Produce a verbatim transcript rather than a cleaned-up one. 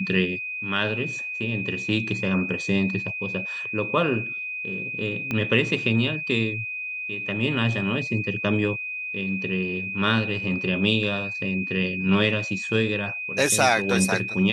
entre madres, ¿sí? Entre sí, que se hagan presentes esas cosas, lo cual eh, eh, me parece genial que, que también haya, ¿no? Ese intercambio entre madres, entre amigas, entre nueras y suegras, por ejemplo, Exacto, o entre exacto. cuñadas